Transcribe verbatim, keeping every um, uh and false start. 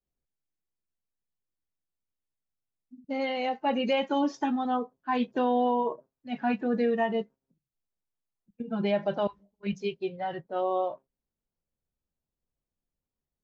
で、やっぱり冷凍したもの、解凍、ね、解凍で売られるので、やっぱ遠い地域になると、